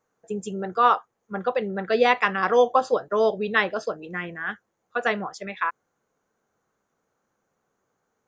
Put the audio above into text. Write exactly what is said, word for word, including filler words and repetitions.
จริงๆมันก็มันก็เป็นมันก็แยกกันนะโรคก็ส่วนโรควินัยก็ส่วนวินัยนะเข้าใจหมอใช่ไหมคะ